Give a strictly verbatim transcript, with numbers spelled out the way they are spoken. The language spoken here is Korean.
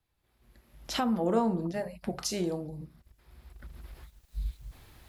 참 어려운 문제네. 복지 이런 거는.